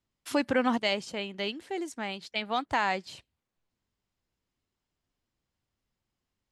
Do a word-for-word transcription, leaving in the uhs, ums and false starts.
Fui pro Nordeste ainda, infelizmente. Tem vontade.